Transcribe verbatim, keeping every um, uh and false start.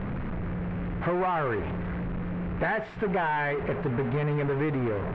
Harari. That's the guy at the beginning of the video.